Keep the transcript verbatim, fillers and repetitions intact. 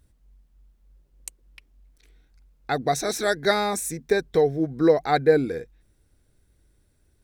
Agbasasra gã si te tɔʋu blɔ aɖe le.